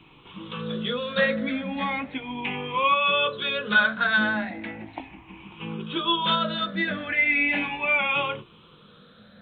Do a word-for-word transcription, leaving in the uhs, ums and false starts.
You make me want to open my eyes to all the beauty in the world.